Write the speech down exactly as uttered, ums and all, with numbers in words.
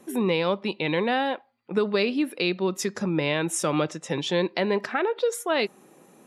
nailed the internet. The way he's able to command so much attention and then kind of just like